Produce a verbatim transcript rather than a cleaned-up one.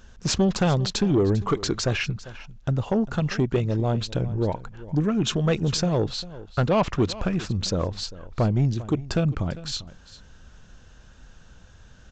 The small towns, too, are in quick succession, and the whole country being a limestone rock, the roads will make themselves, and afterwards pay for themselves, by means of good turnpikes.